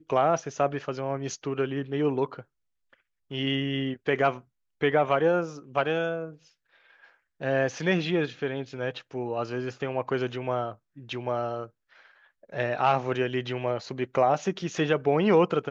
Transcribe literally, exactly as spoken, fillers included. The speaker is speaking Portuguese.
classe, sabe? Fazer uma mistura ali meio louca. E pegar, pegar várias, várias é, sinergias diferentes, né? Tipo, às vezes tem uma coisa de uma, de uma é, árvore ali, de uma subclasse que seja bom em outra